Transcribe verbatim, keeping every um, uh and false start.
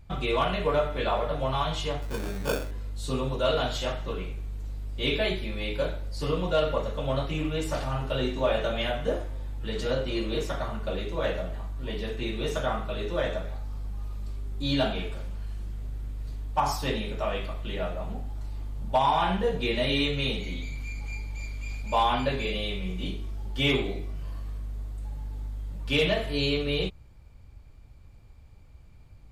ගෙවන්නේ ගොඩක් වෙලාවට මොන අංශයක් තුලින්ද? සුළු මුදල් අංශයක් තුලින්. ඒකයි කිව්වේ ඒක සුළු මුදල් පොතක මොන තීරුවේ සටහන් කළ යුතු අයතමයක්ද? ලෙජර් තීරුවේ සටහන් කළ යුතු අයතමයක්. ලෙජර් තීරුවේ සටහන් කළ යුතු අයතමයක්. ඊළඟ එක. පස්වෙනි එක තව එකක් ලියාගමු. භාණ්ඩ ගෙන ඒමේදී භාණ්ඩ ගෙන ඒමේදී ගෙවූ ගෙන ඒමේ